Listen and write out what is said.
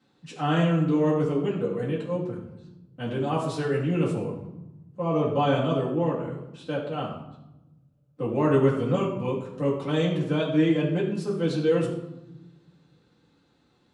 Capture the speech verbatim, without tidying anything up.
iron door with a window in it opened, and an officer in uniform, followed by another warder, stepped out. The warder with the notebook proclaimed that the admittance of visitors